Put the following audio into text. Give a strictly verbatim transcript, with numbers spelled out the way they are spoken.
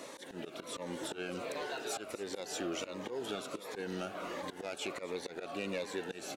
dotyczący cyfryzacji urzędu. W związku z tym dwa ciekawe zagadnienia. Z jednej strony